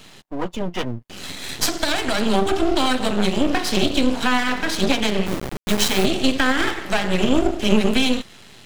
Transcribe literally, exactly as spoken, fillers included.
của chương trình. Sắp tới đội ngũ của chúng tôi gồm những bác sĩ chuyên khoa, bác sĩ gia đình, dược sĩ, y tá và những thiện nguyện viên